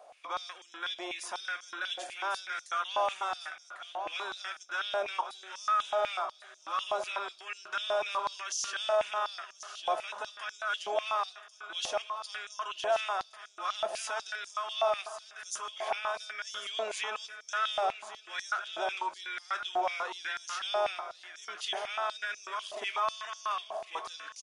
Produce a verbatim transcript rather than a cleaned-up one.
الذي سلب الأجفان كراها والأبدان قواها وغزا البلدان وغشاها وفتق الأجواء وشق الأرجاء وأفسد الهوى سبحان من ينزل الداء ويأذن بالعدوى إذا شاء امتحانا واختبارا وتذكيرا